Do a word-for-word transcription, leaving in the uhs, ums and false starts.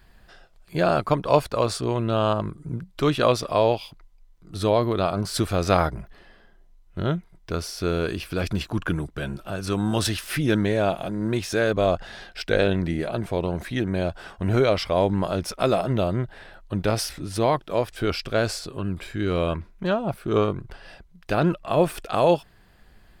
Ja, kommt oft aus so einer durchaus auch Sorge oder Angst zu versagen, ne? Dass äh, ich vielleicht nicht gut genug bin. Also muss ich viel mehr an mich selber stellen, die Anforderungen viel mehr und höher schrauben als alle anderen. Und das sorgt oft für Stress und für, ja, für dann oft auch